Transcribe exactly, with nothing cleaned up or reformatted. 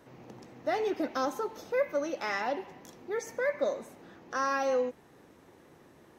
Then you can also carefully add your sparkles. I